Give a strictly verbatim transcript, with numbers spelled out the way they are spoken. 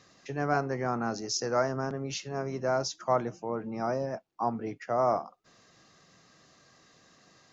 شنوندگان عزیز، صدای منو میشنوید از کالیفرنیای آمریکا؟